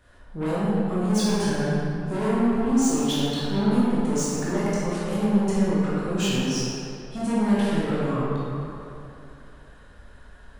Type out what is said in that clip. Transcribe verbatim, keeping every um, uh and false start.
When, on his return, the young police agent heard that this neglect of elementary precautions, he did not feel alarmed.